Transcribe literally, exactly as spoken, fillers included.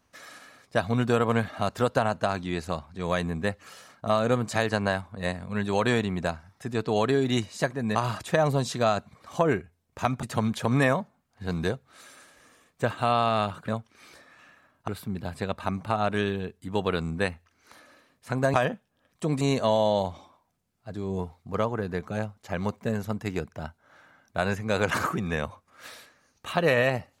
자, 오늘도 여러분을 들었다 놨다 하기 위해서 와 있는데, 아, 여러분 잘 잤나요? 예, 오늘 이제 월요일입니다. 드디어 또 월요일이 시작됐네요. 아, 최양선 씨가 헐, 반팔 점, 접네요? 하셨는데요. 자, 아, 그래요. 그렇습니다. 제가 반팔을 입어버렸는데, 상당히 발, 쫑디, 어, 아주 뭐라고 그래야 될까요? 잘못된 선택이었다. 라는 생각을 하고 있네요. 팔에